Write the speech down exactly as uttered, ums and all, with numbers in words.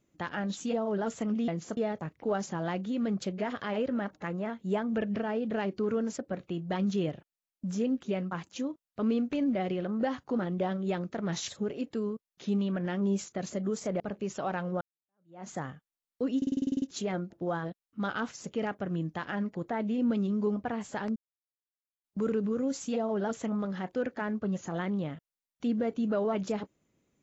Taan Xiao Laseng Dian Setia tak kuasa lagi mencegah air matanya yang berderai-derai turun seperti banjir. Jin Qian Pacu, pemimpin dari lembah kumandang yang termasyhur itu, kini menangis terseduh seperti seorang wanita biasa. Ui Ciampua, maaf sekira permintaanku tadi menyinggung perasaan. Buru-buru Xiao Laseng menghaturkan penyesalannya. Tiba-tiba wajah